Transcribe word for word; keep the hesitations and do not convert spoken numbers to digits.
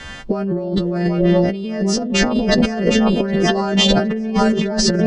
One rolled away, and he had some trouble to get it up where his lodged underneath the dresser.